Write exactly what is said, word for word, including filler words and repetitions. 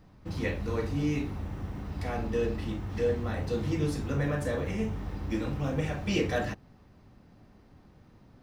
เขียนโดยที่การเดินผิดเดินใหม่จนพี่รู้สึกเริ่มไม่มั่นใจว่าเอ๊ะหรือน้องพลอยไม่แฮปปี้กับการถ่าย